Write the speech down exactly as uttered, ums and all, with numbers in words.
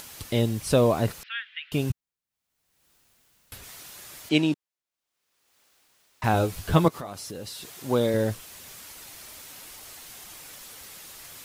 And so I started thinking, any have come across this where